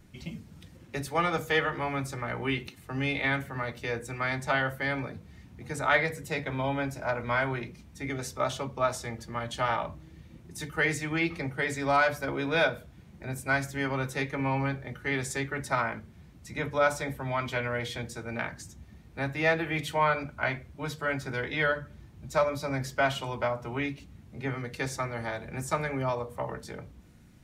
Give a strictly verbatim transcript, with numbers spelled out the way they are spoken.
eighteen. It's one of the favorite moments of my week, for me and for my kids and my entire family, because I get to take a moment out of my week to give a special blessing to my child. It's a crazy week and crazy lives that we live, and it's nice to be able to take a moment and create a sacred time to give blessing from one generation to the next. And at the end of each one, I whisper into their ear and tell them something special about the week and give them a kiss on their head, and it's something we all look forward to.